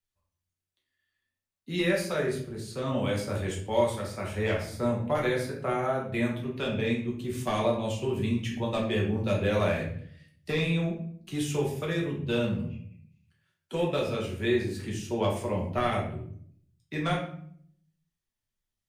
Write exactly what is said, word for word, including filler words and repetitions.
E essa expressão, essa resposta, essa reação parece estar dentro também do que fala nosso ouvinte quando a pergunta dela é: tenho que sofrer o dano todas as vezes que sou afrontado? E na